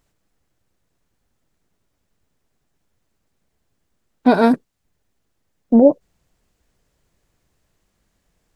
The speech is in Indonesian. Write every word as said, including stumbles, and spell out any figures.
Mm-mm. Bu,